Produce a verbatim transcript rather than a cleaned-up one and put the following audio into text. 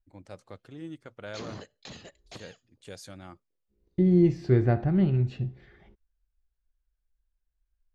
em contato com a clínica para ela te, te acionar. Isso, exatamente.